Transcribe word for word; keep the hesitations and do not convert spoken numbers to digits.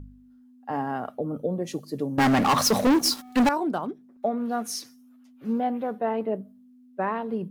uh, om een onderzoek te doen naar mijn achtergrond. En waarom dan? Omdat men er bij de Bali